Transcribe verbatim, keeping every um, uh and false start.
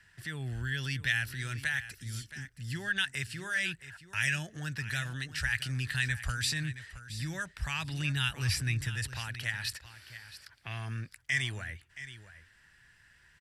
I feel really bad for you. In fact, you're not, if you're a, I don't want the government tracking me kind of person, you're probably not listening to this podcast. Um, anyway, anyway.